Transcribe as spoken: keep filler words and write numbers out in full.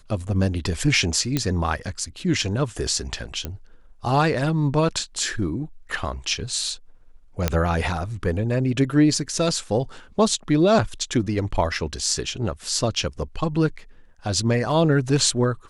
of the many deficiencies in my execution of this intention, I am but too conscious. Whether I have been in any degree successful must be left to the impartial decision of such of the public as may honor this work